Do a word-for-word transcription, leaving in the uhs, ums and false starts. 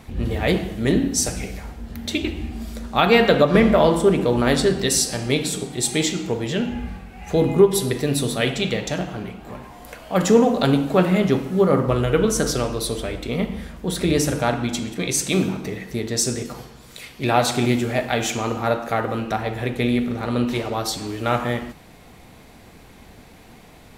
न्याय मिल सकेगा। ठीक है, आगे the government also recognises this and makes special provision for groups with in society date are unequal. और जो लोग अनइक्वल हैं, जो पुअर और vulnerable section of the society हैं, उसके लिए सरकार बीच बीच में स्कीम लाती रहती है। जैसे देखो, इलाज के लिए जो है आयुष्मान भारत कार्ड बनता है, घर के लिए प्रधानमंत्री आवास योजना है,